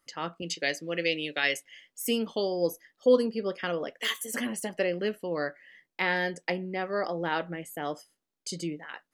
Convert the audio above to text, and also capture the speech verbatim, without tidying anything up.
talking to you guys, motivating you guys, seeing holes, holding people accountable. Like, that's this kind of stuff that I live for. And I never allowed myself to do that.